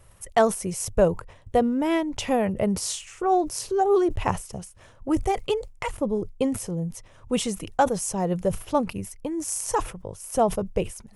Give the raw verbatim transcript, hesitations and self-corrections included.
As Elsie spoke, the man turned and strolled slowly past us with that ineffable insolence which is the other side of the flunkey's insufferable self-abasement.